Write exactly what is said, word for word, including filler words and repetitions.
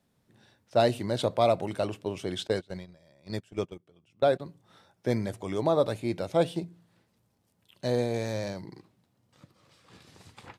Θα έχει μέσα πάρα πολύ καλούς ποδοσφαιριστές. Δεν είναι, είναι υψηλό το επίπεδο της Brighton. Δεν είναι εύκολη ομάδα. Ταχύτητα θα έχει. Ε,